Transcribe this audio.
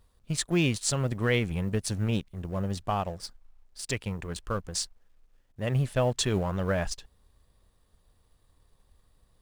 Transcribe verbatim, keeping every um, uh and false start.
He squeezed some of the gravy and bits of meat into one of his bottles, sticking to his purpose. Then he fell to on the rest.